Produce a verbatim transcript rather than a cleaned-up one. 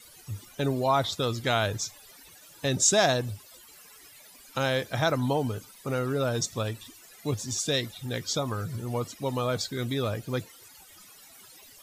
and watched those guys and said, I, I had a moment when I realized, like, what's at stake next summer and what's what my life's going to be like. Like,